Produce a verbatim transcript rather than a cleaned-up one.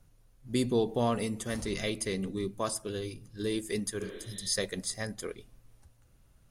People born in twenty eighteen will possibly live into the twenty-second century.